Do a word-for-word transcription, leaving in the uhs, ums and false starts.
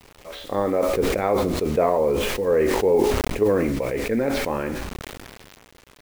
on up to thousands of dollars for a, quote, touring bike, and that's fine.